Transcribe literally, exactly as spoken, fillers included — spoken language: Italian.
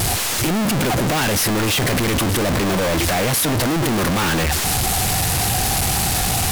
E non ti preoccupare se non riesci a capire tutto la prima volta, è assolutamente normale.